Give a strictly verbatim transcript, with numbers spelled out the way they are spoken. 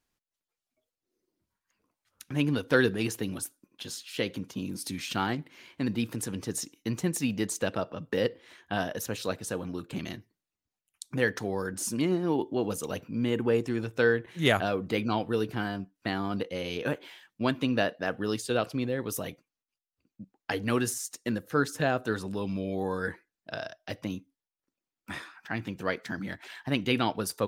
I think in the third, the biggest thing was just Shea continues to shine, and the defensive intensity, intensity did step up a bit, uh, especially, like I said, when Luke came in. There towards, you know, what was it, like midway through the third? Yeah. Uh, Daigneault really kind of found a – one thing that, that really stood out to me there was, like, I noticed in the first half there was a little more, uh, I think – I'm trying to think the right term here. I think Daigneault was